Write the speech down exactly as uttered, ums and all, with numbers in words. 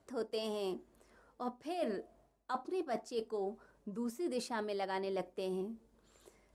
होते हैं और फिर अपने बच्चे को दूसरी दिशा में लगाने लगते हैं।